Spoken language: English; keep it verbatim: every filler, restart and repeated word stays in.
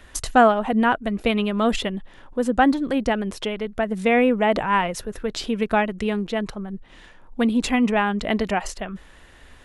This fellow had not been feigning emotion was abundantly demonstrated by the very red eyes with which he regarded the young gentleman when he turned round and addressed him.